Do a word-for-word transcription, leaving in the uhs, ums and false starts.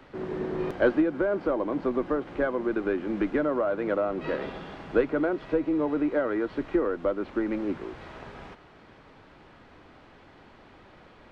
As the advance elements of the first Cavalry Division begin arriving at Ankei, they commence taking over the area secured by the Screaming Eagles.